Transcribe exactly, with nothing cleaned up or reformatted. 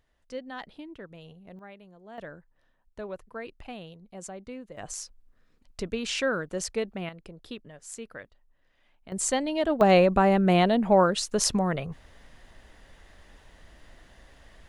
did not hinder me in writing a letter, though with great pain, as I do this. To be sure, this good man can keep no secret, and sending it away by a man and horse this morning.